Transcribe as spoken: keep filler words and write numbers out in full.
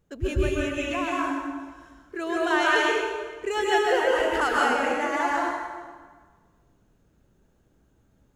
สุพิมณีริยารู้ไหมเรื่องเงินเป็นข่าวใหญ่ไปแล้ว